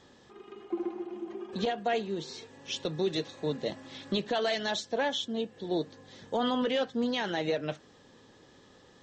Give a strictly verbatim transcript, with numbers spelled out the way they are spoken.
Я боюсь, что будет худо. Николай наш страшный плут. Он умрет меня, наверное,